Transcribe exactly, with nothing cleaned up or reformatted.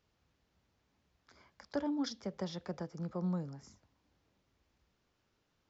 которая может тебя даже когда ты не помылась